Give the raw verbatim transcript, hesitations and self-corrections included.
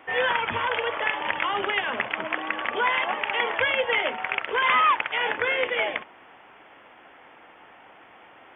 You have a problem with that? I will. Black and breathing. Black and breathing.